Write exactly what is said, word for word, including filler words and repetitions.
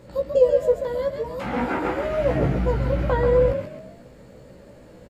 เขาเปลี่ยนสตาร์ทแล้วเขาไป